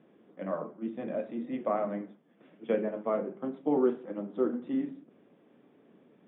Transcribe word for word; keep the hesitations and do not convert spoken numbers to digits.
in our recent S E C filings, which identify the principal risks and uncertainties